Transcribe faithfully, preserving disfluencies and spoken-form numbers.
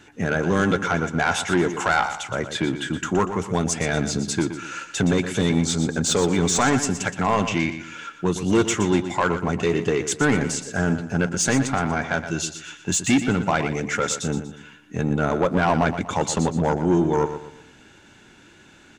And I learned a kind of mastery of craft, right? To to to work with one's hands and to to make things. And, and so, you know, science and technology was literally part of my day-to-day experience. And and at the same time, I had this this deep and abiding interest in in uh, what now might be called somewhat more woo or